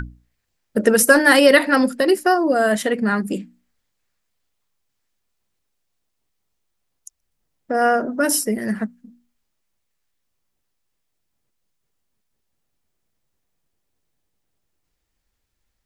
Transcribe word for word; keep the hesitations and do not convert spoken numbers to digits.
كنت بستنى اي رحلة مختلفة واشارك معاهم فيها. فبس يعني حتى.